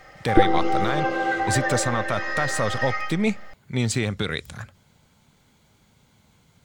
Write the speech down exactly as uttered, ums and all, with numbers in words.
derivaatta näin. Ja sitten sanotaan, että tässä olisi optimi, niin siihen pyritään.